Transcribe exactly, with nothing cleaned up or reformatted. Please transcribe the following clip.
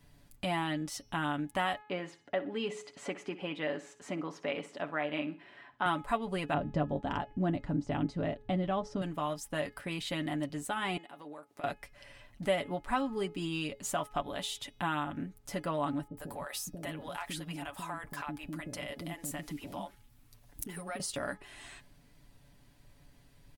And um, that is at least sixty pages single-spaced of writing, um, probably about double that when it comes down to it. And it also involves the creation and the design of a workbook that will probably be self-published um, to go along with the course, that will actually be kind of hard copy printed and sent to people who register.